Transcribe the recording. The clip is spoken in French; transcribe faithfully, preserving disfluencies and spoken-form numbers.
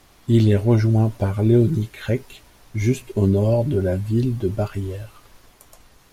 Il est rejoint par l'Eoni Creek juste au nord de la ville de Barriere.